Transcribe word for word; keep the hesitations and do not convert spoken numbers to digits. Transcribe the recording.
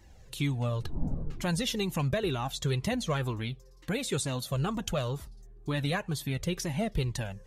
Q World. Transitioning from belly laughs to intense rivalry, brace yourselves for number twelve, where the atmosphere takes a hairpin turn.